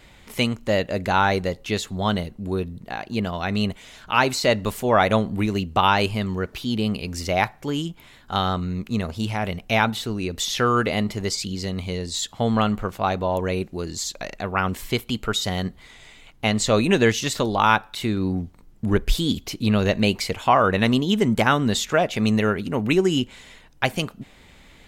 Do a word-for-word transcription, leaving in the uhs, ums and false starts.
think that a guy that just won it would, uh, you know, I mean, I've said before, I don't really buy him repeating exactly. Um, you know, he had an absolutely absurd end to the season. His home run per fly ball rate was around fifty percent. And so, you know, there's just a lot to repeat, you know, that makes it hard. And I mean, even down the stretch, I mean, there are, you know, really, I think